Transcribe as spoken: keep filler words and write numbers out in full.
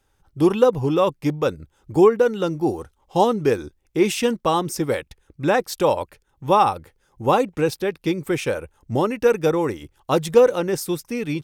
દુર્લભ હુલોક gibbon, golden langur, hornbill, Asian palm civet, black stork, વાઘ, white breasted Kingfisher, monitor ગરોળી, અજગર અને સુસ્તી રીંછ